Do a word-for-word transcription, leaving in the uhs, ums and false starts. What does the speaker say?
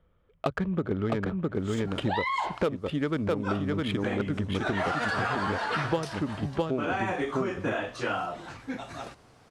ꯑꯀꯟꯕꯒ ꯂꯣꯏꯅꯅ ꯑꯀꯟꯕꯒ ꯂꯣꯏꯅꯅ ꯈꯤꯕ ꯇꯝꯊꯤꯔꯕ ꯇꯝꯊꯤꯔꯕ ꯅꯣꯡ ꯑꯗꯨꯒꯤ ꯃꯇꯨꯡꯗ ꯕꯥꯊꯔꯨꯝꯒꯤ ꯕꯥꯊꯔꯨꯝꯒꯤ